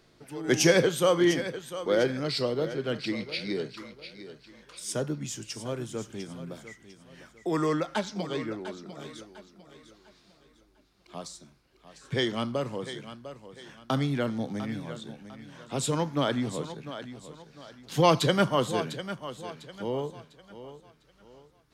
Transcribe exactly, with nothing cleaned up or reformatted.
به چه حسابی؟ باید اینا شهادت بدن که این چیه؟ صد و بیست و چهار هزار پیغمبر اولوالعزم و غیر اولوالعزم هستن. پیغمبر حاضر، امیرالمؤمنین حاضر، حسن ابن علی حاضر، فاطمه حاضر. خب